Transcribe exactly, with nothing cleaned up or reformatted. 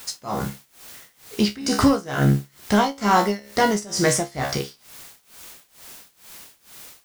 bauen. Ich biete Kurse an. Drei Tage, dann ist das Messer fertig.